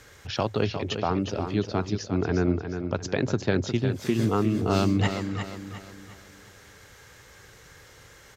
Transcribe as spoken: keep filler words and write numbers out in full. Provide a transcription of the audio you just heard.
Schaut euch Schaut entspannt euch am vierundzwanzigsten einen, einen Bud Spencer Terence Hill Film an. Ähm,